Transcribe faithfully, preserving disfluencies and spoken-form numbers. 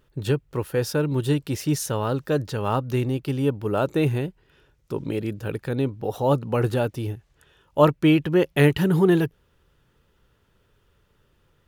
जब प्रोफ़ेसर मुझे किसी सवाल का जवाब देने के लिए बुलाते हैं तो मेरी धड़कनें बहुत बढ़ जाती हैं और पेट में ऐंठन होने लग